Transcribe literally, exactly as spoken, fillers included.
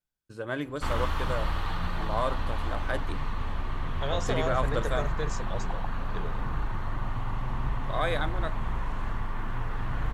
الزمالك بس اروح كده العارض بتاعت الاوحاد دي. انا اصلا ابتدي بقى عارف ان افضل انت بتعرف فاهم. ترسم اصلا كده. اه يا عم انا